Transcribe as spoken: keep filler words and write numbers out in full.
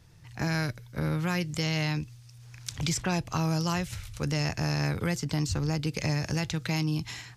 uh, uh, write the describe our life for the uh, residents of Letterkenny